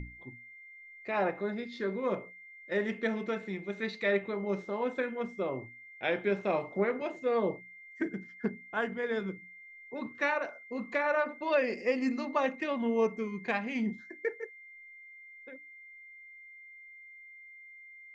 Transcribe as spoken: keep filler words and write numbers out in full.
Cara, quando a gente chegou, ele perguntou assim: vocês querem com emoção ou sem emoção? Aí o pessoal, com emoção. Aí, beleza. O cara, o cara foi, ele não bateu no outro carrinho.